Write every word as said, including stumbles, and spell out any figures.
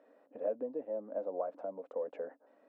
It had been to him as a lifetime of torture.